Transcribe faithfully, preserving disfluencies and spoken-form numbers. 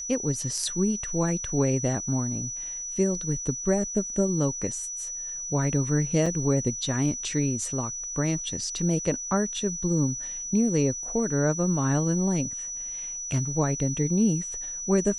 It was a sweet white way that morning, filled with the breath of the locusts. Wide overhead, where the giant trees locked branches to make an arch of bloom nearly a quarter of a mile in length, and white underneath, where the